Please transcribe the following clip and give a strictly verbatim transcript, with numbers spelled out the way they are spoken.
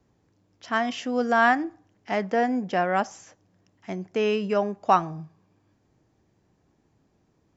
Chen Su Lan Adan and Tay Yong Kwang